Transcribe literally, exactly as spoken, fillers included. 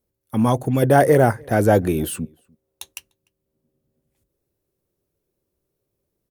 amma kuma da'ira ta zagaye su.